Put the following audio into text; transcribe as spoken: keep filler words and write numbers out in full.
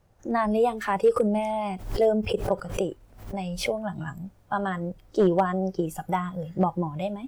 นานหรือยังคะที่คุณแม่เริ่มผิดปกติในช่วงหลังๆประมาณกี่วันกี่สัปดาห์เอ่ยบอกหมอได้ไหม